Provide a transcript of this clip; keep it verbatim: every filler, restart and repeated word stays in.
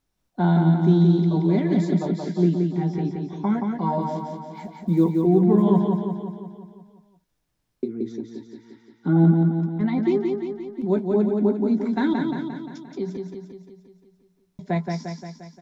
Um, the awareness about sleep as a part of your overall reasons. Um, and I think what what what we found is affects